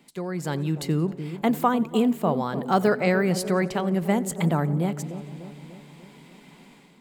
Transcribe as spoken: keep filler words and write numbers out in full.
stories on YouTube, and find info on other area storytelling events and our next